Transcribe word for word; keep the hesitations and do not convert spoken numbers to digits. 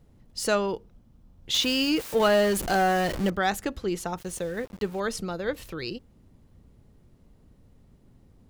So she was a Nebraska police officer, divorced mother of three.